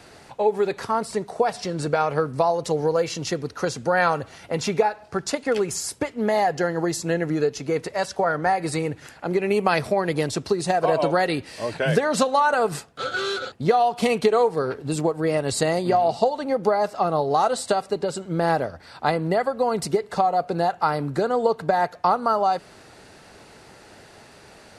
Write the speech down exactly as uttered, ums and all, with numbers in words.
over the constant questions about her volatile relationship with Chris Brown, and she got particularly spitting mad during a recent interview that she gave to Esquire magazine. I'm going to need my horn again, so please have it Uh-oh. at the ready. Okay. There's a lot of y'all can't get over, this is what Rihanna's saying, y'all holding your breath on a lot of stuff that doesn't matter. I am never going to get caught up in that. I'm going to look back on my life.